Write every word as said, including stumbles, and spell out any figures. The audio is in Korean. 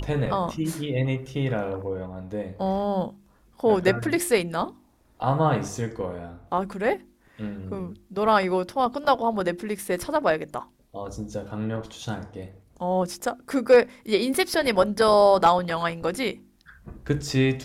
테넷, 어, T-E-N-E-T라고 영화인데 어, 그거 약간 넷플릭스에 있나? 아마 있을 거야. 아, 그래? 그럼 음, 너랑 이거 통화 끝나고 한번 넷플릭스에 찾아봐야겠다. 어 진짜 강력 추천할게. 어, 진짜? 그게 이제 인셉션이 먼저 나온 영화인 거지? 그치.